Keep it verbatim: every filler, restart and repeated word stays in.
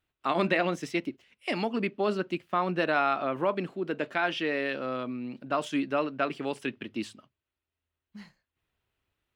A onda Elon se sjeti, e, mogli bi pozvati foundera uh, Robinhooda da kaže um, da, li su, da, li, da li ih je Wall Street pritisnuo.